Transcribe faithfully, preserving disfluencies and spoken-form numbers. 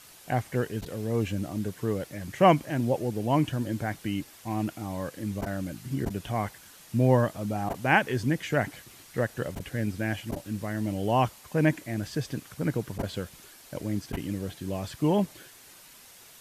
after its erosion under Pruitt and Trump, and what will the long-term impact be on our environment? Here to talk more about that is Nick Schreck, director of the Transnational Environmental Law Clinic and assistant clinical professor at Wayne State University Law School.